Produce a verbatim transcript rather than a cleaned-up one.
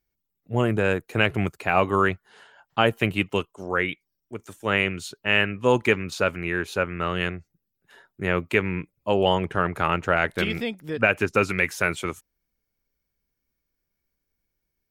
wanting to connect him with Calgary. I think he'd look great with the Flames, and they'll give him seven years, seven million. You know, give him a long-term contract. Do and you think that, that just doesn't make sense for the?